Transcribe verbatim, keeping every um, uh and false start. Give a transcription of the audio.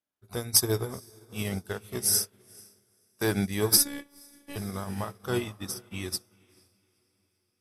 Envuelta en seda y encajes, tendióse en la hamaca y